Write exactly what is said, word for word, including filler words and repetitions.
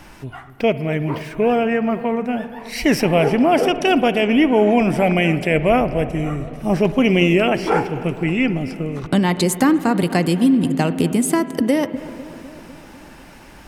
Tot mai mulți șori avem acolo, dar ce să facem? Așteptăm, poate a venit unul și a mai întrebat, poate am să o punem în ea și să o păcuim. Să... În acest an, fabrica de vin Migdal Pie din sat dă